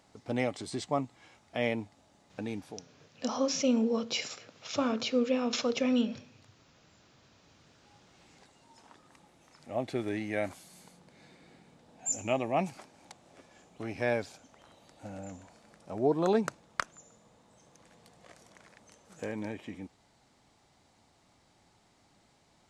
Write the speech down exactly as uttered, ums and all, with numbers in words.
pronounces this one, and an N four. The whole thing was too far too rare for driving. On to the uh, another run. We have uh, a water lily, and as you can